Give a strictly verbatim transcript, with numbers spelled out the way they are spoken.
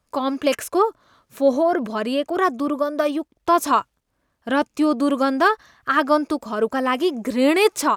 कम्प्लेक्सको फोहोर भरिएको र दुर्गन्धयुक्त छ, र त्यो दुर्गन्ध आगन्तुकहरूका लागि घृणित छ।